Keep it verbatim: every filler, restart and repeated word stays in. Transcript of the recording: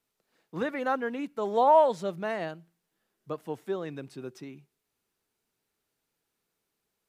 living underneath the laws of man, but fulfilling them to the T.